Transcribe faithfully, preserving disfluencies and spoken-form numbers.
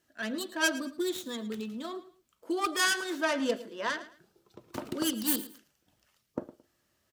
Они как бы пышные были днем. Куда мы залезли, а? Уйди.